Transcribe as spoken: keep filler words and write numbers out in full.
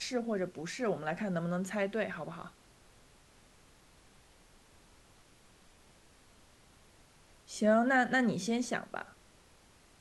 是或者不是，我们来看能不能猜对，好不好？行，那那你先想吧。